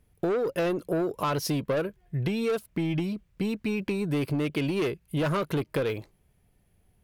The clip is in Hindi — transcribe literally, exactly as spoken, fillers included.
O N O R C पर D F P D P P T देखने के लिए यहाँ क्लिक करें।